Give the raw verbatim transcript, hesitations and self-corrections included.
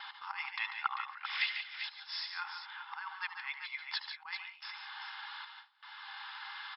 I did not refuse, monsieur. I only beg you to wait.